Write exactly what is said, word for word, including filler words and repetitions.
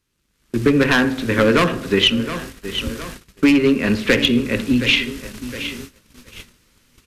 We bring the hands to the horizontal position, breathing and stretching at each